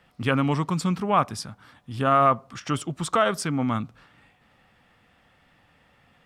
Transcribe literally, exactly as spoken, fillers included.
Я не можу концентруватися. Я щось упускаю в цей момент.